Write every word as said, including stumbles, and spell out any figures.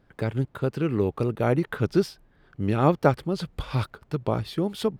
کرنہٕ خٲطرٕ لوکل گاڑِ کھٔژٕس، مےٚ آو تتھ منٛز پھکھ تہٕ باسیوم سۄ